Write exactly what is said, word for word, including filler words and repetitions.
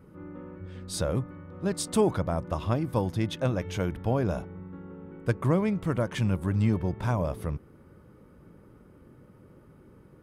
So, let's talk about the high-voltage electrode boiler. The growing production of renewable power from